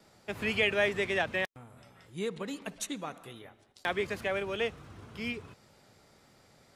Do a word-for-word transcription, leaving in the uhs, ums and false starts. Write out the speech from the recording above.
Free की advice देके जाते हैं। ये बड़ी अच्छी बात कही आप। अभी एक सब्सक्राइबर बोले कि